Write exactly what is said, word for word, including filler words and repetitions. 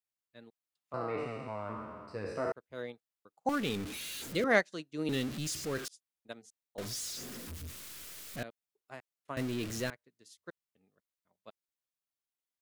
and on to start preparing for recording, they were actually doing an esports themselves. Uh, I find the exact description right now, but